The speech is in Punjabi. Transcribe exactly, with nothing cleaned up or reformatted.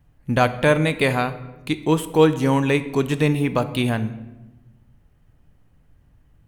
ਡਾਕਟਰ ਨੇ ਕਿਹਾ ਕਿ ਉਸ ਕੋਲ ਜਿਉਣ ਲਈ ਕੁਝ ਦਿਨ ਹੀ ਬਾਕੀ ਹਨ।